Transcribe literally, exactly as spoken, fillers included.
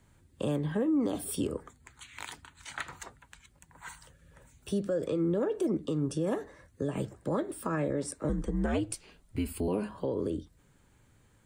and her nephew. People in northern India light bonfires on the night before Holi.